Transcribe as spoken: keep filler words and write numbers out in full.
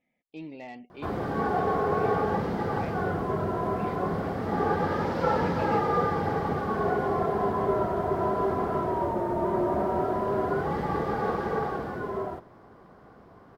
England, এই